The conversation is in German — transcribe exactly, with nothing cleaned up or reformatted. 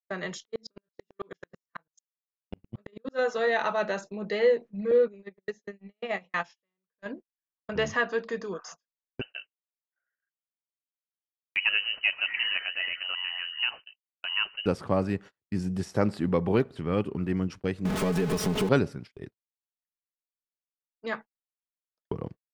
dann entsteht so eine psychologische Distanz. Und der User soll ja aber das Modell mögen, eine gewisse Nähe herstellen können. Und deshalb wird geduzt. Dass quasi diese Distanz überbrückt wird und dementsprechend quasi etwas Naturelles entsteht. Ja. Oder?